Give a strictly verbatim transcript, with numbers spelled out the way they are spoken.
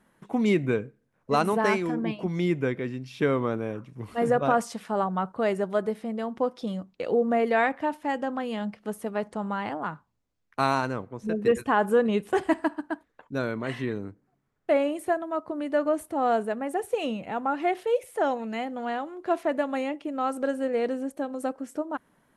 comida. Lá não tem o, o Exatamente. comida que a gente chama, né? Tipo, Mas eu lá- posso te falar uma coisa? Eu vou defender um pouquinho. O melhor café da manhã que você vai tomar é lá, ah, não, com nos certeza. Estados Unidos. Não, eu imagino. Pensa numa comida gostosa. Mas assim, é uma refeição, né? Não é um café da manhã que nós brasileiros estamos acostumados.